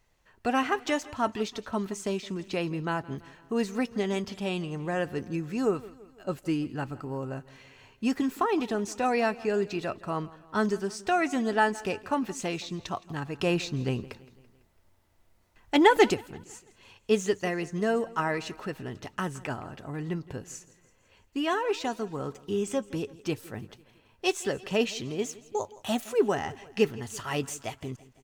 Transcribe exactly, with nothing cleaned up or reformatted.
But I have just published a conversation with Jamie Madden, who has written an entertaining and relevant new view of, of the Lavagowula. You can find it on story archaeology dot com under the Stories in the Landscape Conversation top navigation link. Another difference is that there is no Irish equivalent to Asgard or Olympus. The Irish otherworld is a bit different. Its location is, well, everywhere, given a sidestep in